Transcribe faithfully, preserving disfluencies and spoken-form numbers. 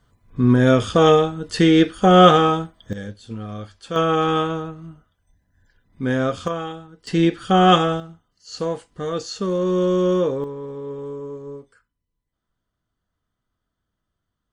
מרחטיבך אתנחתה, מרחטיבך. סוף פסוק.